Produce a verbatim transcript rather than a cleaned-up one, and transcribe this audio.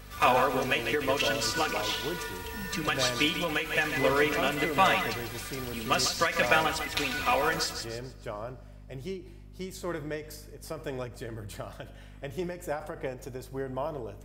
Power will make your motions sluggish. Too much speed will make them blurry and undefined. You must strike a balance between power and Jim, John, and he he sort of makes it something like Jim or John, and he makes Africa into this weird monolith.